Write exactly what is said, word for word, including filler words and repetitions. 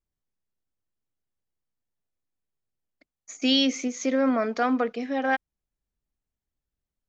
Sí, sí sirve un montón porque es verdad